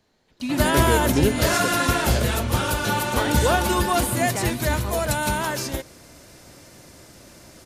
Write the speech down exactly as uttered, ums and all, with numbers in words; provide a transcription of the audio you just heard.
Quando você tiver coragem.